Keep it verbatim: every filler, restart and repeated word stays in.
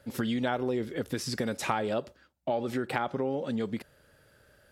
for you, Natalie, if, if this is going to tie up all of your capital and you'll be